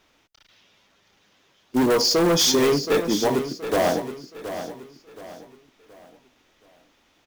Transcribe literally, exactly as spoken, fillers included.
He was so ashamed that he wanted to cry.